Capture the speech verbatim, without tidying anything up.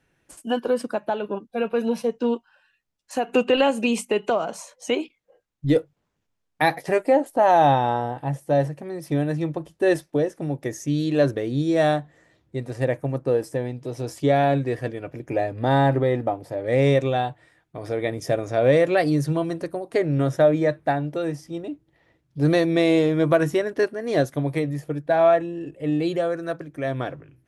dentro de su catálogo, pero pues no sé, tú, o sea, tú te las viste todas, ¿sí? Yo ah, creo que hasta, hasta esa que mencionas y un poquito después, como que sí las veía. Y entonces era como todo este evento social de salir una película de Marvel, vamos a verla, vamos a organizarnos a verla. Y en su momento como que no sabía tanto de cine. Entonces me, me, me parecían entretenidas, como que disfrutaba el, el ir a ver una película de Marvel.